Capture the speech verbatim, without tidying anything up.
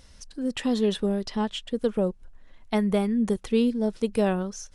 So the treasures were attached to the rope, and then the three lovely girls